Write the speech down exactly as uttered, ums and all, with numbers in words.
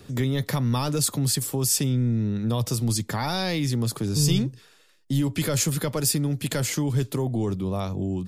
ganha camadas como se fossem notas musicais e umas coisas assim. Uhum. E o Pikachu fica parecendo um Pikachu retrô gordo lá, o